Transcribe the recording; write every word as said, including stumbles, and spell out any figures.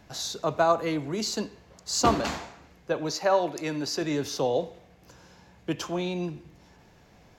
about a recent summit that was held in the city of Seoul between